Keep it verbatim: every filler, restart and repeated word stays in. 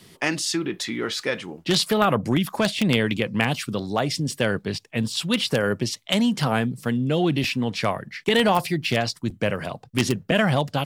and suited to your schedule. Just fill out a brief questionnaire to get matched with a licensed therapist and switch therapists anytime for no additional charge. Get it off your chest with BetterHelp. Visit better help dot